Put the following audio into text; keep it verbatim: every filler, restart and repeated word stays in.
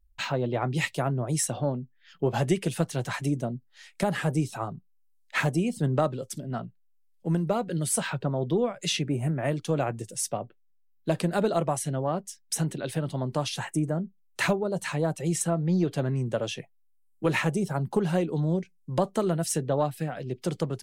يلي عم يحكي عنه عيسى هون وبهديك الفترة تحديدا كان حديث عام، حديث من باب الاطمئنان ومن باب إنه الصحة كموضوع إشي بيهم عيلته لعدة أسباب. لكن قبل أربع سنوات بسنة ألفين وثمانية عشر تحديدا تحولت حياة عيسى مية وثمانين درجة، والحديث عن كل هاي الأمور بطل لنفس الدوافع اللي بترتبط